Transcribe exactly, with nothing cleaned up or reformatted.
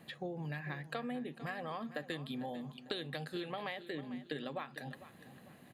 ทุ่มนะคะ ก็ไม่ดึกมากเนาะ แต่ตื่นกี่โมง ตื่นกลางคืนบ้างไหม ตื่น ตื่นระหว่างกลาง